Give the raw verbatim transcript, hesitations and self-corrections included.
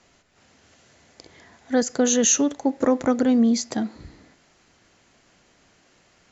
расскажи шутку про программиста